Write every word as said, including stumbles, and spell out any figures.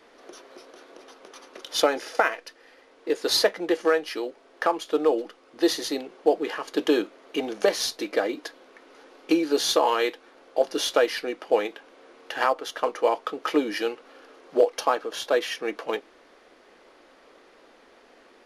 So in fact, if the second differential comes to naught, this is in what we have to do. Investigate either side of the stationary point to help us come to our conclusion what type of stationary point